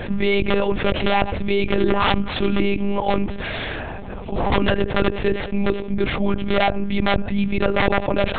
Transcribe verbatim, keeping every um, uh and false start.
Wege und Verkehrswege lahmzulegen, und hunderte Polizisten mussten geschult werden, wie man die wieder sauber von der